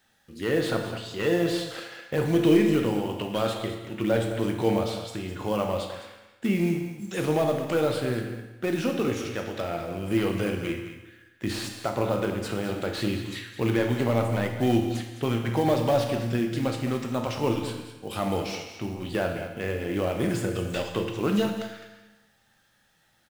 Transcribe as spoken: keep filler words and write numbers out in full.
Yes, αποχές. Έχουμε το ίδιο το, το μπάσκετ, που τουλάχιστον το δικό μας στη χώρα μας, την εβδομάδα που πέρασε, περισσότερο ίσως και από τα δύο ντέρμπι, τις, τα πρώτα ντέρμπι της χρονιάς μεταξύ Ολυμπιακού και Παναθηναϊκού. Το δικό μας μπάσκετ, η δική μας κοινότητα την απασχόλησε ο χαμός του Γιάννη ε, Ιωαννίδη στα εβδομήντα οκτώ του χρόνια.